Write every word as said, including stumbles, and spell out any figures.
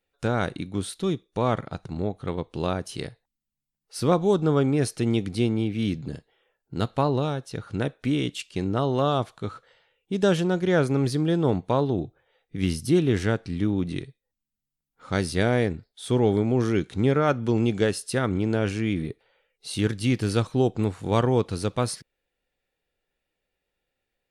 та и густой пар от мокрого платья. Свободного места нигде не видно. На палатях, на печке, на лавках и даже на грязном земляном полу везде лежат люди. Хозяин, суровый мужик, не рад был ни гостям, ни наживе. Сердито захлопнув ворота за последним,